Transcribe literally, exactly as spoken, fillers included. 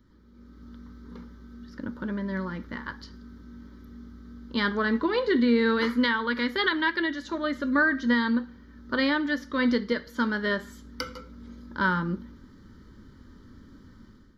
Just going to put them in there like that. And what I'm going to do is now, like I said, I'm not going to just totally submerge them, but I am just going to dip some of this um,